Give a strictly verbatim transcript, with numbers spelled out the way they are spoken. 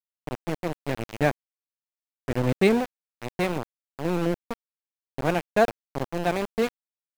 realidad. Pero me temo, me temo muy mucho que van a estar profundamente